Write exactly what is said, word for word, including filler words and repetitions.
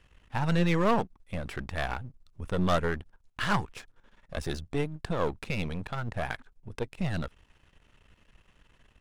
"Haven't any rope," answered Tad, with a muttered "ouch" as his big toe came in contact with the can of